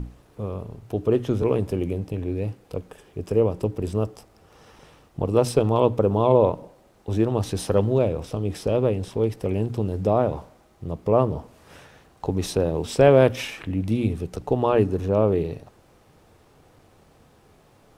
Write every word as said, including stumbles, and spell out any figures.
povprečju zelo inteligentni ljudje, tako je treba to priznati. Morda se malo premalo oziroma se sramujejo samih sebe in svojih talentov ne dajo na plano. Ko bi se vse več ljudi v tako mali državi